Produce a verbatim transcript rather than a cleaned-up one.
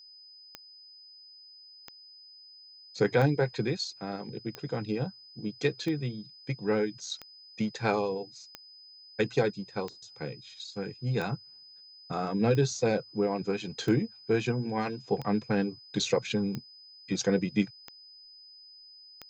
So going back to this, um, if we click on here, we get to the Big Roads details, A P I details page. So here, um, notice that we're on version two. Version one for unplanned disruption is going to be